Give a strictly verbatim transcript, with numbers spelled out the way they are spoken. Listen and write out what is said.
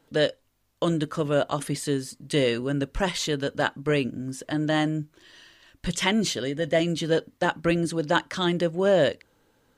that undercover officers do and the pressure that that brings, and then potentially the danger that that brings with that kind of work.